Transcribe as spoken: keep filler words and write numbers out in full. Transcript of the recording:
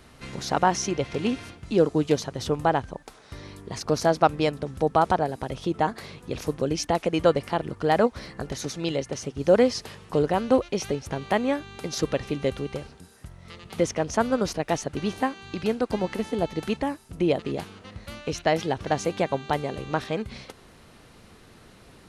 Posaba así de feliz y orgullosa de su embarazo. Las cosas van viento en popa para la parejita y el futbolista ha querido dejarlo claro ante sus miles de seguidores colgando esta instantánea en su perfil de Twitter. Descansando en nuestra casa de Ibiza y viendo cómo crece la tripita día a día. Esta es la frase que acompaña la imagen